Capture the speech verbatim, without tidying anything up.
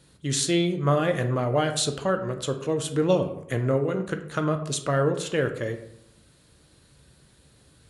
You see, my and my wife's apartments are close below, and no one could come up the spiral staircase.